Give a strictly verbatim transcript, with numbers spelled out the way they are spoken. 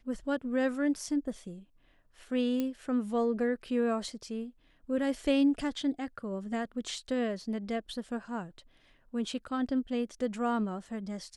With what reverent sympathy, free from vulgar curiosity, would I fain catch an echo of that which stirs in the depths of her heart when she contemplates the drama of her destiny.